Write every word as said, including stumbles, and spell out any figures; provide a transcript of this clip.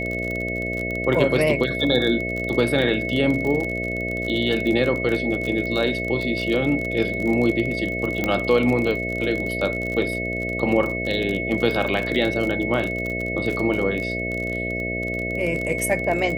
Porque pues tú puedes tener el, tú puedes tener el tiempo y el dinero, pero si no tienes la disposición es muy difícil, porque no a todo el mundo le gusta pues como eh, empezar la crianza de un animal. No sé cómo lo ves. Eh, exactamente.